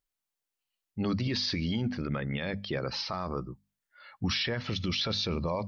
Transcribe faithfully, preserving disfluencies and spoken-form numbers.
No dia seguinte de manhã, que era sábado, os chefes dos sacerdotes